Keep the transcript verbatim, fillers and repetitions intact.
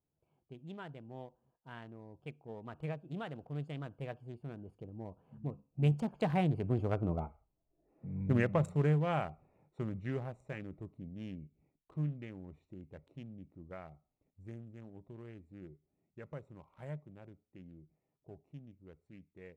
で、今でも、あの、結構、ま、手書き今でもこの時代まだ手書きする人なんですけども、もうめちゃくちゃ早いんですよ、文章書くのが。でもやっぱそれは、そのじゅうはっさいの時に訓練をしていた筋肉が全然衰えず、やっぱりその速くなるっていう、こう筋肉がついて、